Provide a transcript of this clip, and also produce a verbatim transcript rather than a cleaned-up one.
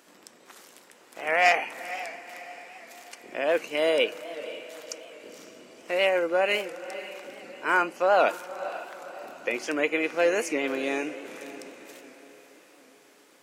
Okay. Hey everybody, I'm Pho. Thanks for making me play this game again.